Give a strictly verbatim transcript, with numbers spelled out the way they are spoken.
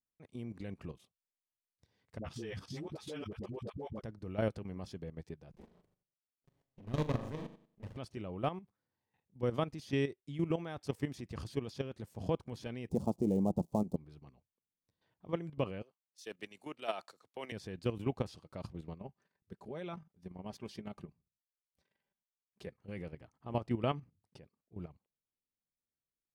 עם גלן קלוז. כך שחשיבות השרט בתרבות הפופ הייתה גדולה יותר ממה שבאמת ידעתי. נכנסתי לאולם, בו הבנתי שיהיו לא מעט צופים שהתייחסו לשרט לפחות כמו שאני התייחסתי לאימת הפנטום בזמנו. אבל מתברר שבניגוד לקקפוניה שג'ורג' לוקאס רקח בזמנו, בקרואלה זה ממש לא שינה כלום. כן, רגע, רגע. אמרתי אולם? כן, אולם.